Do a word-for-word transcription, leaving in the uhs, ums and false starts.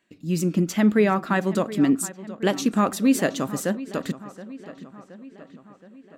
Using contemporary archival documents, Bletchley Park's research officer, Doctor